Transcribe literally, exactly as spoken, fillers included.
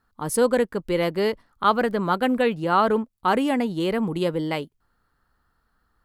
அசோகருக்குப் பிறகு அவரது மகன்கள் யாரும் அரியணை ஏற முடியவில்லை.